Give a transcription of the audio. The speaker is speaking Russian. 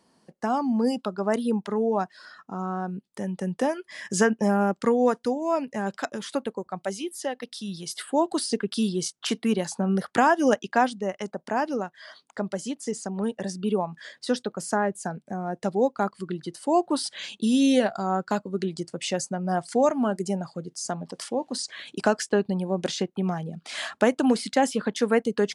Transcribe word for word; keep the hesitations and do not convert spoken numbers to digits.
Там мы поговорим про, а, тен-тен-тен, за- а, про то, а, ка- что такое композиция, какие есть фокусы, какие есть четыре основных правила, и каждое это правило композиции самой разберем. Все, что касается а, того, как выглядит фокус и а, как выглядит вообще основная форма, где находится сам этот фокус и как стоит на него обращать внимание. Поэтому сейчас я хочу в этой точке